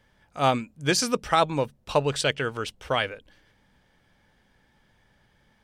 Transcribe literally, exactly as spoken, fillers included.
Um, this is the problem of public sector versus private.